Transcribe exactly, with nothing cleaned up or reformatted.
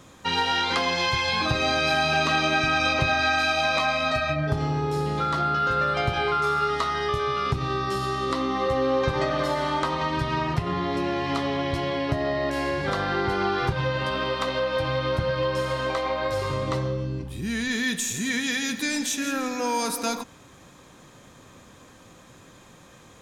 Dici din cielo sta